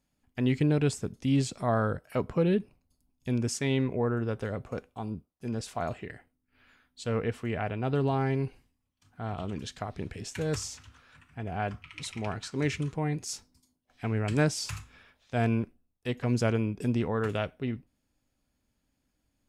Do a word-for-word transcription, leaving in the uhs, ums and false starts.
And you can notice that these are outputted in the same order that they're output on in this file here. So if we add another line, uh, let me just copy and paste this and add some more exclamation points, and we run this, then it comes out in, in the order that we